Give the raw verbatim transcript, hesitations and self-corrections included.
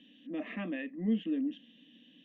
Muhammad, Muslims